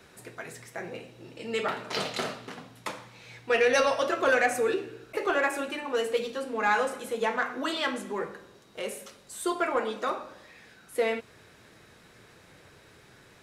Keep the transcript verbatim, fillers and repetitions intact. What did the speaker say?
Es que parece que está ne nevando. Bueno, luego otro color azul. Este color azul tiene como destellitos morados y se llama Williamsburg. Es súper bonito. Se ven